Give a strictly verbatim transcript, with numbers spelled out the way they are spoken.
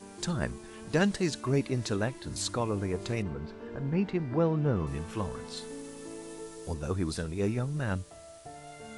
time, Dante's great intellect and scholarly attainment had made him well known in Florence, although he was only a young man.